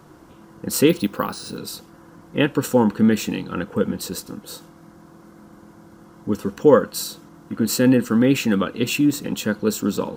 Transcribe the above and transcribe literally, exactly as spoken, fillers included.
and safety processes, and perform commissioning on equipment systems. With reports, you can send information about issues and checklist results.